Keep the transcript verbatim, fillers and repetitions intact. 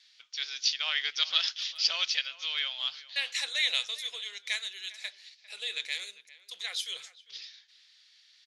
就是起到一个这么消遣的作用啊。但是太累了，到最后就是干的，就是太太累了，感觉做不下去了。